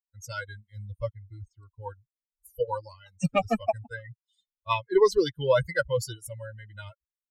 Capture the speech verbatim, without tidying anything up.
inside in, in the fucking booth to record four lines of this fucking thing. Um, it was really cool. I think I posted it somewhere, maybe not.